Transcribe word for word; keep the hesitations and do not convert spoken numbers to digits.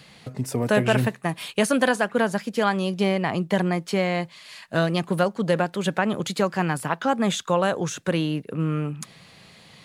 To je takže... perfektné. Ja som teraz akurát zachytila niekde na internete nejakú veľkú debatu, že pani učiteľka na základnej škole už pri... Um,